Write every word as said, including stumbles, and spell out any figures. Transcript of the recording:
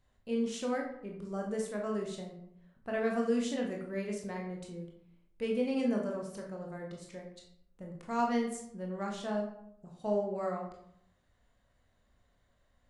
In short, a bloodless revolution, but a revolution of the greatest magnitude, beginning in the little circle of our district, then province, then Russia, the whole world.